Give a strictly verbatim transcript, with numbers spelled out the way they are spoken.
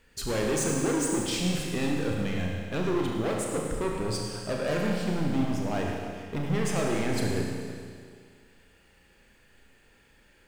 This way, they said, what is the chief end of man? In other words, what's the purpose of every human being's life? And here's how they answered it.